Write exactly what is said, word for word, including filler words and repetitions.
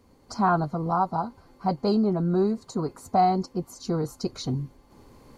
The town of Alava had been in a move to expand its jurisdiction.